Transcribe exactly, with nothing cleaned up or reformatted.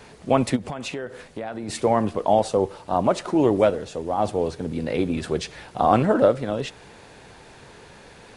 One two punch here, yeah, these storms, but also uh, much cooler weather. So Roswell is going to be in the eighties, which uh, unheard of, you know. They